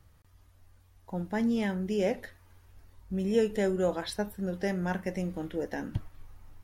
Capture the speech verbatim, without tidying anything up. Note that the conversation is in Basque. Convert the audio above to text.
Konpainia handiek milioika euro gastatzen dute marketing kontuetan.